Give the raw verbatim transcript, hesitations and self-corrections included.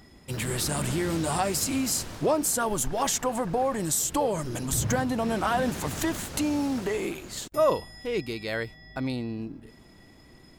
Dangerous out here in the high seas. Once I was washed overboard in a storm and was stranded on an island for fifteen days. Oh, hey, Gay Gary. I mean,